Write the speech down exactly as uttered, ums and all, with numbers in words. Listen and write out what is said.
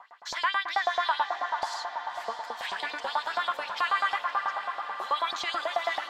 Won't you let